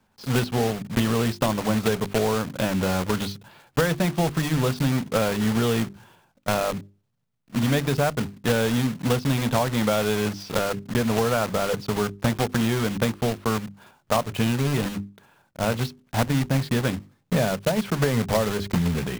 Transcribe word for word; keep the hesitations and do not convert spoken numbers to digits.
this will be released on the Wednesday before, and uh, we're just very thankful for you listening. Uh, you really, uh, you make this happen. Uh, you listening and talking about it is uh, getting the word out about it, so we're thankful for you and thankful for the opportunity, and uh, just happy Thanksgiving. Yeah, thanks for being a part of this community.